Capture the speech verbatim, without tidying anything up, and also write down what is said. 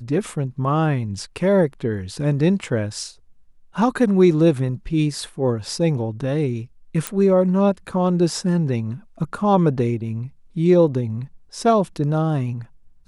different minds, characters, and interests. How can we live in peace for a single day if we are not condescending, accommodating, yielding, self-denying,